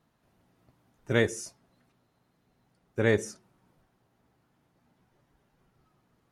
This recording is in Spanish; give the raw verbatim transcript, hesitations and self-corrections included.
tres, tres.